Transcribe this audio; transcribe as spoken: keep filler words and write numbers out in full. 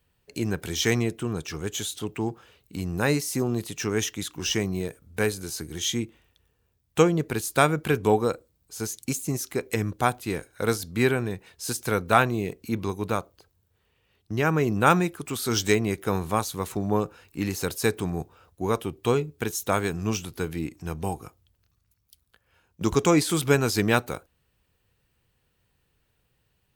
и напрежението на човечеството и най-силните човешки изкушения, без да се греши, той ни представя пред Бога с истинска емпатия, разбиране, състрадание и благодат. Няма и намек като съждение към вас в ума или сърцето му, когато той представя нуждата ви на Бога. Докато Исус бе на земята,